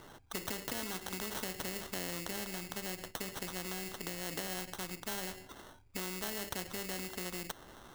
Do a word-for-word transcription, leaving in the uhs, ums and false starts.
kutoka makumbusho ya taifa ya Uganda mpaka kituo cha zamani cha daladala Kampala na umbali wa takriban kilomita